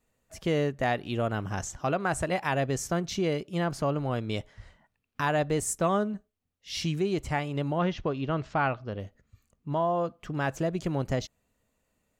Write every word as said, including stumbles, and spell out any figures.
که در ایران هم هست. حالا مسئله عربستان چیه؟ این هم سوال مهمیه. عربستان شیوه تعیین ماهش با ایران فرق داره. ما تو مطلبی که منتشر